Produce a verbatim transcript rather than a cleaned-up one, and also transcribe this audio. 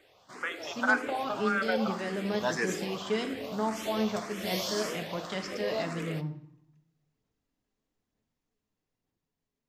Singapore Indian Development Association, North Point Shopping Centre and Portchester Avenue.